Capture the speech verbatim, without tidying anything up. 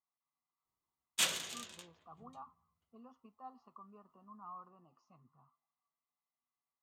luz de esta bula, el hospital se convierte en una orden exenta.